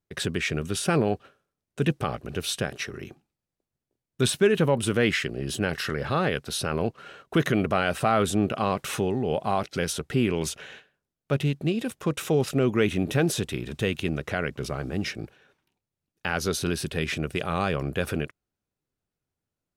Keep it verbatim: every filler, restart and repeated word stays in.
exhibition of the Salon, the department of statuary. The spirit of observation is naturally high at the Salon, quickened by a thousand artful or artless appeals, but it need have put forth no great intensity to take in the characters I mention. As a solicitation of the eye on definite